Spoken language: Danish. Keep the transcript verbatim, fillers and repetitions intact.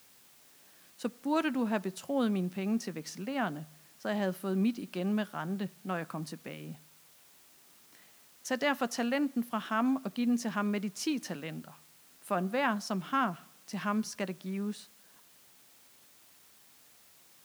Så burde du have betroet mine penge til vekselererne, så jeg havde fået mit igen med rente, når jeg kom tilbage. Tag derfor talenten fra ham og giv den til ham med de ti talenter. For enhver, som har, til ham skal det gives,